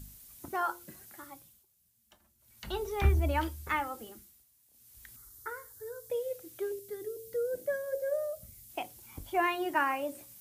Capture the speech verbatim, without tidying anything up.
So, God. In today's video, I will be. I will be. Do, do, do, do, do, do. Okay, showing you guys